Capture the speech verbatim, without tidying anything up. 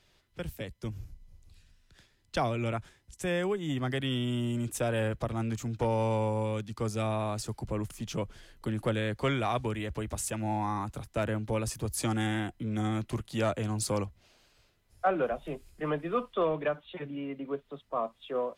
Perfetto. Ciao, allora, se vuoi magari iniziare parlandoci un po' di cosa si occupa l'ufficio con il quale collabori e poi passiamo a trattare un po' la situazione in Turchia e non solo. Allora, sì, prima di tutto grazie di, di questo spazio.